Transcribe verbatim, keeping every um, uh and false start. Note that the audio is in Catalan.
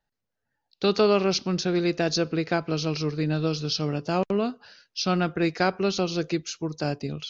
Totes les responsabilitats aplicables als ordinadors de sobretaula són aplicables als equips portàtils.